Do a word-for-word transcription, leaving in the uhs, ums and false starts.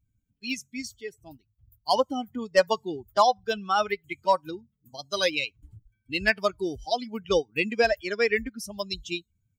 Piece piece చేస్తోంది. Avatar two దెబ్బకు top gun మావరిక్ రికార్డులు బద్దలయ్యాయి. నిన్నటి వరకు హాలీవుడ్ లో రెండు వేల ఇరవై రెండుకు సంబంధించి